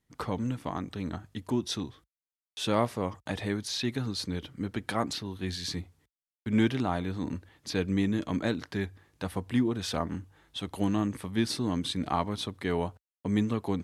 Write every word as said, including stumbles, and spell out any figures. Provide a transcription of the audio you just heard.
kommende forandringer i god tid. Sørg for at have et sikkerhedsnet med begrænsede risici. Benytte lejligheden til at minde om alt det, der forbliver det samme, så grunderen får vished om sine arbejdsopgaver og mindre grund